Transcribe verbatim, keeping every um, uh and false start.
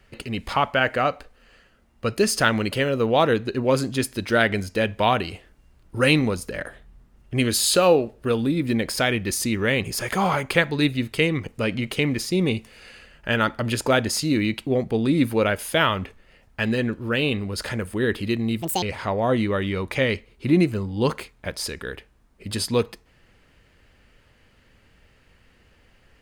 and he popped back up. But this time when he came out of the water, it wasn't just the dragon's dead body. Rain was there. And he was so relieved and excited to see Rain. He's like, oh, I can't believe you came, like you came to see me. And I'm, I'm just glad to see you. You won't believe what I've found. And then Rain was kind of weird. He didn't even say, how are you? Are you okay? He didn't even look at Sigurd. He just looked